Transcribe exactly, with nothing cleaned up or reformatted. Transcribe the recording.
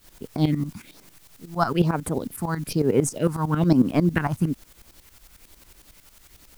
and what we have to look forward to is overwhelming. And but I think